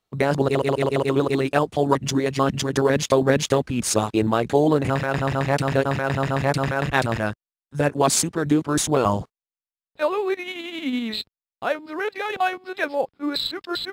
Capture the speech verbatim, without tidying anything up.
Alpo Rodria Jodresto Regsto Pizza in my colon. That was super duper swell. Hello ladies! I'm the red guy, I'm the devil, who is super super